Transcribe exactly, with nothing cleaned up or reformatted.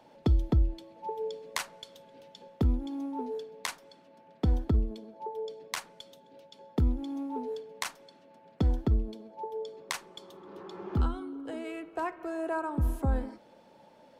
I'm laid back, but I don't front.